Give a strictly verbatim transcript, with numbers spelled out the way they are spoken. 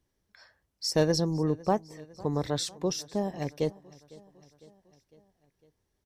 S'ha desenvolupat com a resposta a aquest.